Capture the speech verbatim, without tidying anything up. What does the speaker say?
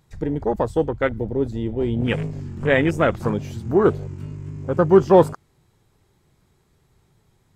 прямиков особо как бы вроде его и нет. Я не знаю, пацаны, что сейчас будет. Это будет жестко.